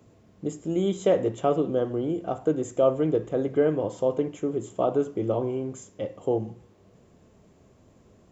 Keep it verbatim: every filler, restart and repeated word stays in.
Mister Lee shared the childhood memory after discovering the telegram while sorting through his father's belongings at home